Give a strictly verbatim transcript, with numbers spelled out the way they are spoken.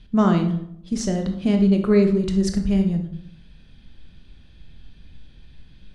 "Mine," he said, handing it gravely to his companion.